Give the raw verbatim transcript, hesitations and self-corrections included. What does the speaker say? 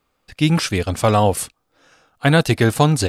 gegen schweren Verlauf. Ein Artikel von